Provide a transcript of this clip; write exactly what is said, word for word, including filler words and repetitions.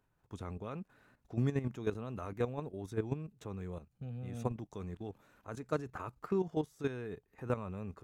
장관, 국민의힘 쪽에서는 나경원, 오세훈 전 의원 음. 이 선두권이고 아직까지 다크 호스에 해당하는